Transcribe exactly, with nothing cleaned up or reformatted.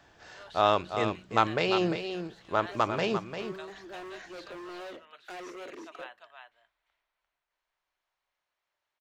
Um, and my main, my, my main,